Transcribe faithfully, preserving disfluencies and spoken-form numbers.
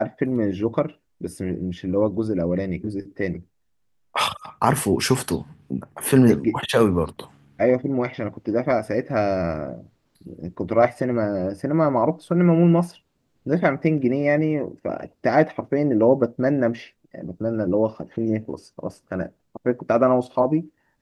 عارف فيلم الجوكر، بس م- مش اللي هو الجزء الاولاني، الجزء التاني. عارفه شفته. فيلم الج- وحش قوي برضه. ايوه فيلم وحش. انا كنت دافع ساعتها، كنت رايح سينما سينما معروف سينما مول مصر، دافع ميتين جنيه يعني. فكنت قاعد حرفيا اللي هو بتمنى امشي، يعني بتمنى اللي هو الفيلم يخلص خلاص. انا حرفيا كنت قاعد انا واصحابي،